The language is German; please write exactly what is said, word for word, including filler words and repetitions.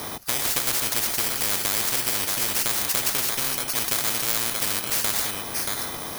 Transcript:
Auch veröffentlichte er weitere Dokumentarfilme, unter anderem in Sachen Schach.